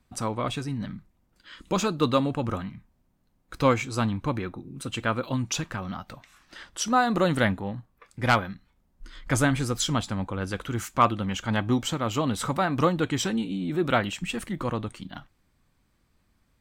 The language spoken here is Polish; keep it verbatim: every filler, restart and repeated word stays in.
całowała się z innym. Poszedł do domu po broń. Ktoś za nim pobiegł. Co ciekawe, on czekał na to. Trzymałem broń w ręku. Grałem. Kazałem się zatrzymać temu koledze, który wpadł do mieszkania. Był przerażony. Schowałem broń do kieszeni i wybraliśmy się w kilkoro do kina.